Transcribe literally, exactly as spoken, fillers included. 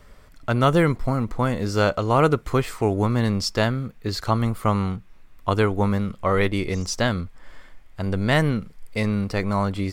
Another important point is that a lot of the push for women in STEM is coming from other women already in STEM. And the men in technology